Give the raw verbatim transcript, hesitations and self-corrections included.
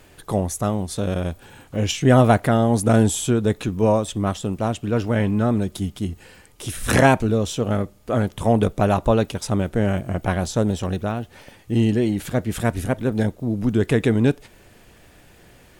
Constance, euh, je suis en vacances dans le sud de Cuba, je marche sur une plage, puis là, je vois un homme là, qui, qui, qui frappe là, sur un, un tronc de palapa là, qui ressemble un peu à un, un parasol, mais sur les plages. Et là, il frappe, il frappe, il frappe. Là, d'un coup, au bout de quelques minutes,